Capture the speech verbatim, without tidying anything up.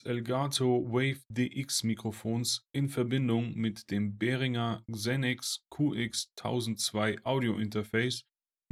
Elgato Wave D X Mikrofons in Verbindung mit dem Behringer Xenex Q X tausendzwei Audio Interface